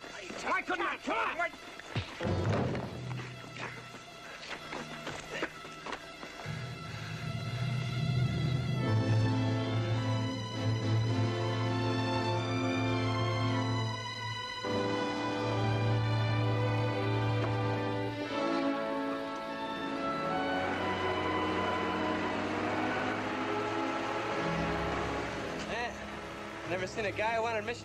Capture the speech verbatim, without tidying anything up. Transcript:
Why couldn't I? Come on! Wait. Never seen a guy who wanted mission.